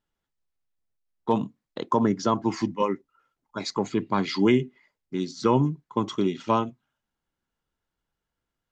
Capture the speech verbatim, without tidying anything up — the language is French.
Comme, comme exemple au football, pourquoi est-ce qu'on ne fait pas jouer les hommes contre les femmes